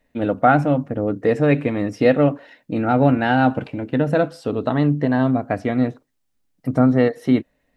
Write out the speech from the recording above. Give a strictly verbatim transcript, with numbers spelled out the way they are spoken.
me lo paso, pero de eso de que me encierro y no hago nada porque no quiero hacer absolutamente nada en vacaciones. Entonces, sí.